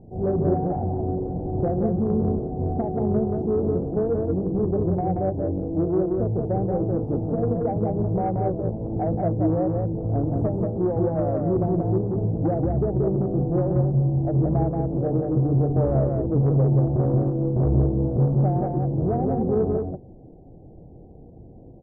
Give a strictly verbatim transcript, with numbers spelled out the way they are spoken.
seventy, second inches, first reviews of the market, we will take advantage of the very dynamic market and at the end, and thanks to our new launches, we are building the growth of the market that will be visible.